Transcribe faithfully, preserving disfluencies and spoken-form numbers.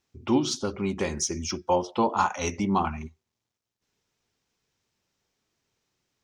Tour statunitense di supporto a Eddie Money.